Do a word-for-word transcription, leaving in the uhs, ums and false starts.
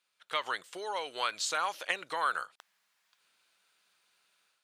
covering four oh one South and Garner.